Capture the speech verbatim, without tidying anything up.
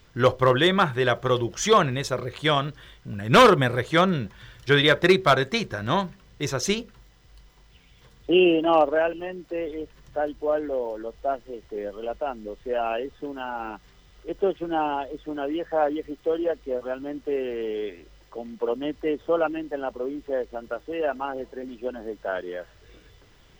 los problemas de la producción en esa región, una enorme región, yo diría tripartita, ¿no? ¿Es así? Sí, no, realmente es tal cual lo, lo estás este, relatando. O sea, es una, esto es una, es una vieja, vieja historia que realmente compromete solamente en la provincia de Santa Fe a más de tres millones de hectáreas.